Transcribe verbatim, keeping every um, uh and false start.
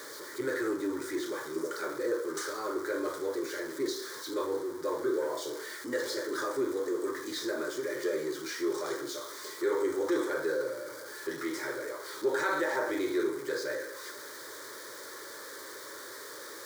كما كانوا يديروا الفيس واحد الوقت هكذا يقول لك اه لو كان ما تفوتي مش عند الفيس تسمى هو ضرب به راسو الناس ساكن خافوا يفوتيو يقول لك الاسلام مسؤول على الجايز والشيوخ هاي كلها يروحوا يفوتيو في هذا البيت هذايا وهكذا حابين يديروا في الجزائر.